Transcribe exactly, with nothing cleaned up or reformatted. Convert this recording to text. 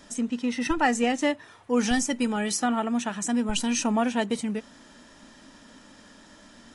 این پیک ششم وضعیت اورژانس بیمارستان، حالا مشخصا بیمارستان شما رو شاید بتونید